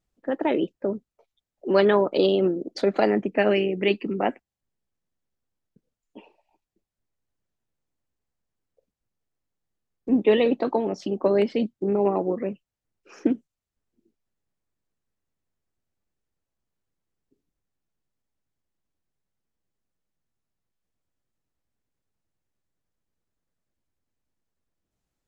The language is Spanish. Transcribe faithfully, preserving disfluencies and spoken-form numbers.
¿Qué otra he visto? Bueno, em, soy fanática de Breaking Bad. Yo la he visto como cinco veces y no me aburre.